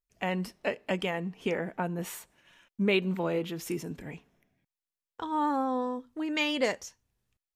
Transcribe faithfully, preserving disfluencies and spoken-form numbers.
And uh, again, here on this maiden voyage of season three. Oh, we made it.